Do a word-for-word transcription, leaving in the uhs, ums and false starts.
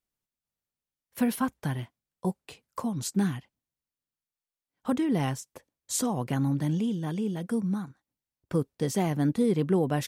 Författare och konstnär. Har du läst Sagan om den lilla, lilla gumman? Puttes äventyr i blåbärs